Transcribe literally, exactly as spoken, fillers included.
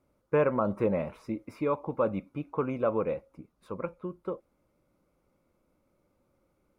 Per mantenersi si occupa di piccoli lavoretti, soprattutto